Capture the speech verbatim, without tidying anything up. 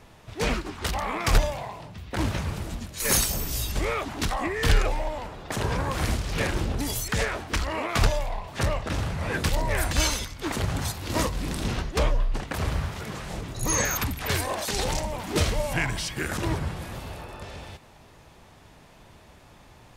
Finish him.